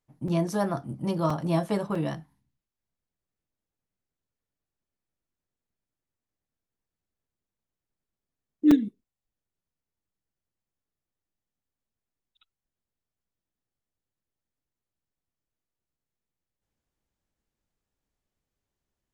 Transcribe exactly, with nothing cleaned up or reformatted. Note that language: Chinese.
年钻的那个年费的会员。嗯，